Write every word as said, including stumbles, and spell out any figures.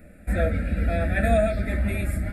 So um, I know I'll have a good piece.